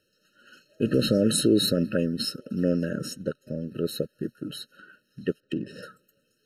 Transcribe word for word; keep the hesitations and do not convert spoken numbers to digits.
It was also sometimes known as the Congress of People's Deputies.